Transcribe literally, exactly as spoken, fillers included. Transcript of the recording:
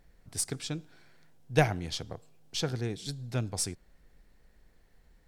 ديسكريبشن. دعم يا شباب، شغلة جدا بسيطة.